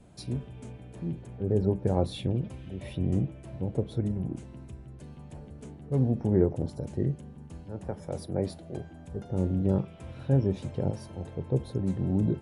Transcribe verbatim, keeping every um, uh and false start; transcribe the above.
Ici, toutes les opérations définies dans Top Solid Wood. Comme vous pouvez le constater, l'interface Maestro est un lien très efficace entre Top Solid Wood